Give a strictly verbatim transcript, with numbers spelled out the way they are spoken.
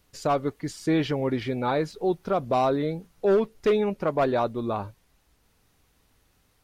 impensável que sejam originais ou trabalhem ou tenham trabalhado lá.